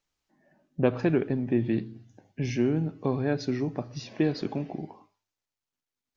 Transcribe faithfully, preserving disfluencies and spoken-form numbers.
D'après le M V V, Jeune aurait à ce jour participé à ce concours.